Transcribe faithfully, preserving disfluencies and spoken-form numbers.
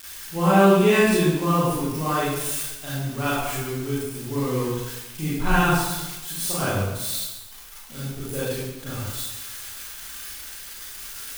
While yet in love with life and rapture with the world, he passed to silence and pathetic dust.